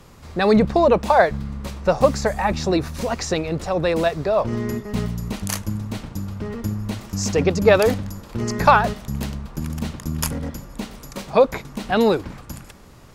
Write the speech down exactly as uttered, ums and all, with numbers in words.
Now when you pull it apart, the hooks are actually flexing until they let go. Stick it together, it's caught, hook and loop.